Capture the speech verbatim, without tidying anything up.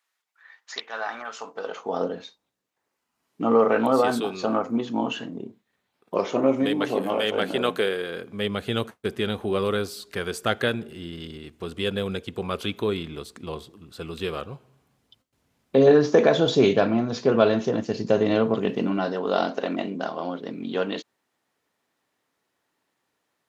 Es que cada año son peores jugadores. No los renuevan, sí, un... son los mismos. Y... O son los mismos me imagino, o no me imagino que Me imagino que tienen jugadores que destacan y pues viene un equipo más rico y los, los, se los lleva, ¿no? En este caso sí, también es que el Valencia necesita dinero porque tiene una deuda tremenda, vamos, de millones.